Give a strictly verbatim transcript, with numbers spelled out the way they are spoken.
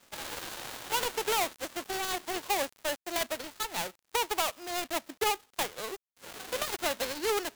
One of the blogs was the V I P horse for a celebrity hangout. Talk about made-up job titles. You might as well be a unicorn.